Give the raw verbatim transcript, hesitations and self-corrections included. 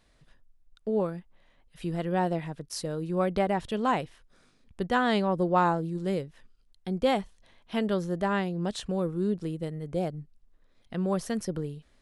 Or, if you had rather have it so, you are dead after life, but dying all the while you live, and death handles the dying much more rudely than the dead, and more sensibly,